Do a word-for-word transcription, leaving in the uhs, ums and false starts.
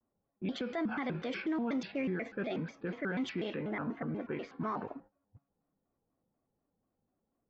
Each of them had additional interior fittings differentiating them from the base model.